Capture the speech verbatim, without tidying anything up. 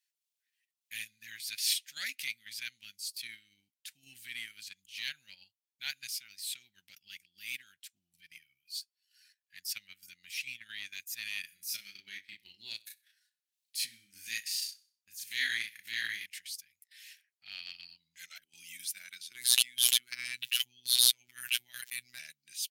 And there's a striking resemblance to Tool videos in general, not necessarily sober, but like later Tool videos, and some of the machinery that's in it and some of the way people look to this. It's very, very interesting. Um, and I will use that as an excuse to add Tool's Sober to our In Madness